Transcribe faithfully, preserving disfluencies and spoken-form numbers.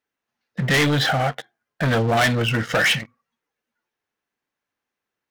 The day was hot, and the wine was refreshing.